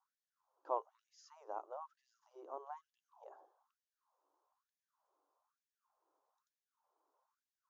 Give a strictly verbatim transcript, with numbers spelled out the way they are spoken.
Can't really see that though because of the unlanding here.